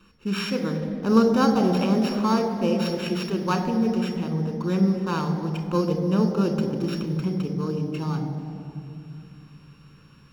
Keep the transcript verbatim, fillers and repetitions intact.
He shivered and looked up at his aunt's hard face as she stood wiping her dishpan with a grim frown which boded no good to the discontented William John.